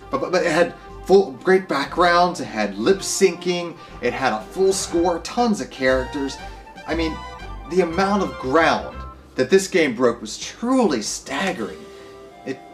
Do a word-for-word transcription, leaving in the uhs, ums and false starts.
But, but, but it had full great backgrounds, it had lip syncing, it had a full score, tons of characters. I mean, the amount of ground that this game broke was truly staggering. It